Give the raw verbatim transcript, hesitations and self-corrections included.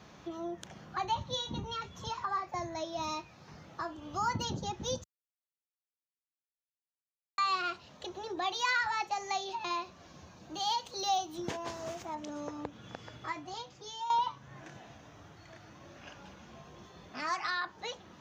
और देखिए कितनी अच्छी हवा चल रही है। अब वो देखिए पीछे कितनी बढ़िया हवा चल रही है, देख लीजिए सब लोग। और देखिए और आप